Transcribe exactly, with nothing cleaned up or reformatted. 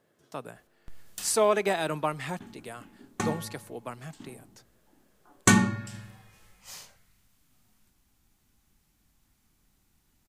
Saliga är de barmhärtiga, de ska få barmhärtighet.